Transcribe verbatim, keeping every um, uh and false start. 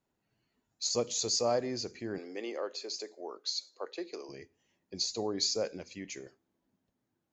Such societies appear in many artistic works, particularly in stories set in the future.